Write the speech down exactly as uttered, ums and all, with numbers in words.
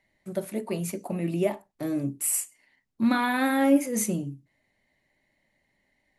tanta frequência como eu lia antes. Mas, assim,